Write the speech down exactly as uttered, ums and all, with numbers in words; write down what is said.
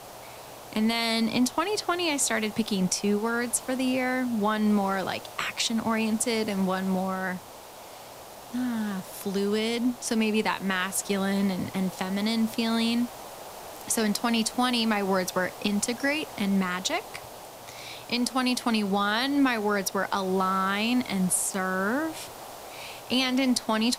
And then in twenty twenty, I started picking two words for the year. One more like action-oriented and one more ah, fluid. So maybe that masculine and, and feminine feeling. So in twenty twenty, my words were integrate and magic. In twenty twenty-one, my words were align and serve. And in twenty